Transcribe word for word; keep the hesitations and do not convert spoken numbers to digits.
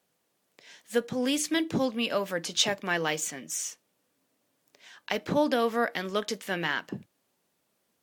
The policeman pulled me over to check my license. I pulled over and looked at the map.